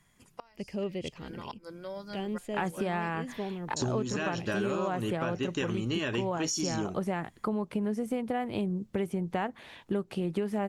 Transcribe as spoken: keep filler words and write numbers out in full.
the COVID economy. Dunn says hacia is vulnerable. Otro partido, hacia otro político, hacia, o sea, como que no se centran en presentar lo que ellos